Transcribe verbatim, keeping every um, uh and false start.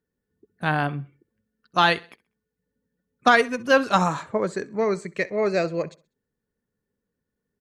Um, like, like there was ah, oh, what was it? What was the what was it I was watching?